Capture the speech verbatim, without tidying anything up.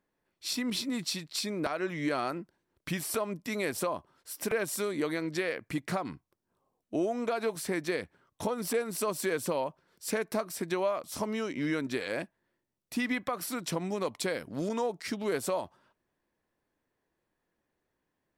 심신이 지친 나를 위한 빗썸띵에서 스트레스 영양제 비캄, 온가족 세제 컨센서스에서 세탁세제와 섬유유연제, 티비박스 전문업체 우노큐브에서